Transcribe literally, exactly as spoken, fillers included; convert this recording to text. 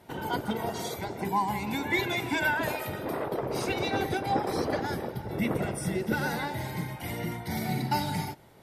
A troszkę ty mój lubimy kraj, przyjaciół troszkę i pracy daj.